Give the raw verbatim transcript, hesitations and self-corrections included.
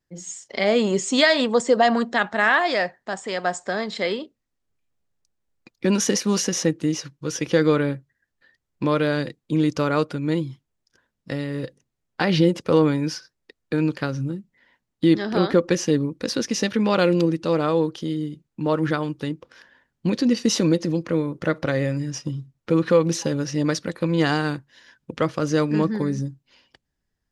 É isso. E aí, você vai muito na praia? Passeia bastante aí? Eu não sei se você sente isso, você que agora mora em litoral também. É, a gente, pelo menos, eu no caso, né? E pelo que Aham. eu percebo, pessoas que sempre moraram no litoral ou que moram já há um tempo, muito dificilmente vão pra, pra praia, né? Assim, pelo que eu observo, assim, é mais pra caminhar ou pra fazer alguma Uhum. coisa.